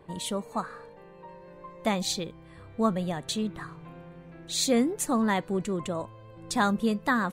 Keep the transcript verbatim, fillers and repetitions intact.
没说话，但是我们要知道，神从来不注重长篇大